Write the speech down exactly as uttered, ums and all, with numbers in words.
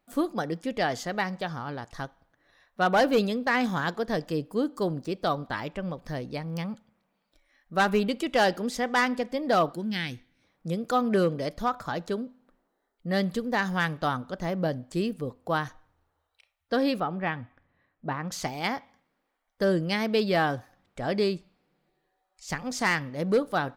phước mà Đức Chúa Trời sẽ ban cho họ là thật. Và bởi vì những tai họa của thời kỳ cuối cùng chỉ tồn tại trong một thời gian ngắn. Và vì Đức Chúa Trời cũng sẽ ban cho tín đồ của Ngài những con đường để thoát khỏi chúng, nên chúng ta hoàn toàn có thể bền chí vượt qua. Tôi hy vọng rằng bạn sẽ từ ngay bây giờ trở đi sẵn sàng để bước vào